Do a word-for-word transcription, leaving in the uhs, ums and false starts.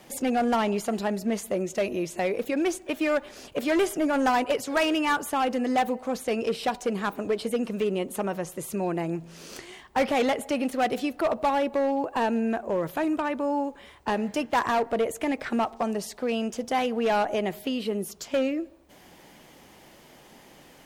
Listening online, you sometimes miss things, don't you? So if you're miss, if you're if you're listening online, it's raining outside and the level crossing is shut in Havant, which has inconvenienced some of us this morning. Okay, let's dig into the word. If you've got a Bible um, or a phone Bible, um, dig that out, but it's going to come up on the screen. Today we are in Ephesians two.